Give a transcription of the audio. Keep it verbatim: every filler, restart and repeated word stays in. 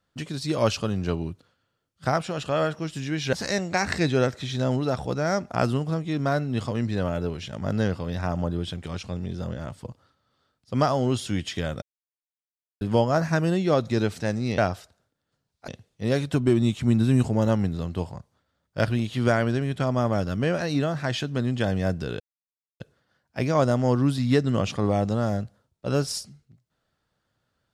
اینجا که یه آشغال اینجا بود، خم شو آشغال براش کشت تو جیبش. اصلا انقدر خجالت کشیدم اون روز از خودم، از اون گفتم که من میخوام این پیرمرده باشم، من نمیخوام این حمالی باشم که آشغال میریزم این حرفا. مثلا من اون روز سوئیچ کردم. واقعا همینا یاد گرفتنیه. رفت یعنی اگه تو ببینی یکی میندازه میگی خب منم میندازم تو خون، وقتی یکی ور میده میگه تو هم من وردم. ببین ایران هشتاد میلیون جمعیت داره، اگه آدما روزی یه دونه آشغال بردارن بعد از